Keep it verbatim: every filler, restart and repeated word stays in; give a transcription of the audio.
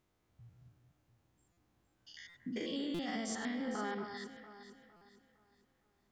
The A I is under one.